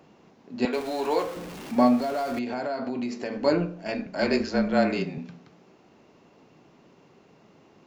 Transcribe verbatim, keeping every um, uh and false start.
Jelebu Road, Mangala Vihara Buddhist Temple, and Alexandra Lane.